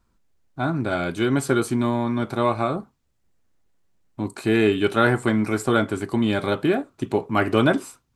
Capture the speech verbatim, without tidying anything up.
Anda, yo de mesero sí no, no he trabajado. Ok, yo trabajé fue en restaurantes de comida rápida, tipo McDonald's.